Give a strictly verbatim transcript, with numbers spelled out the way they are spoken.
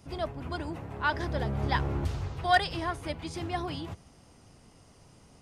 दिन पूर्व आघात लगी सेप्टिसेमिया होई